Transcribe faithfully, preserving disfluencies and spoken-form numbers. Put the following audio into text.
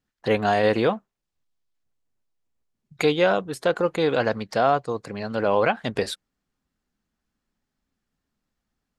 tren aéreo, que ya está creo que a la mitad o terminando la obra, empezó.